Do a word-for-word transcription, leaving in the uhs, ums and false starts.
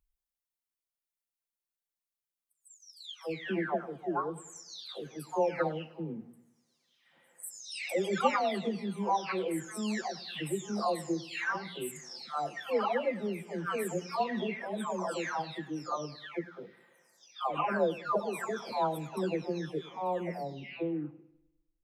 And we put our intention to offer a true exposition of this passage. Uh, so I want to give encouragement from this and from other passages of Scripture. I'm going to double click on some of the things that Tom and Dave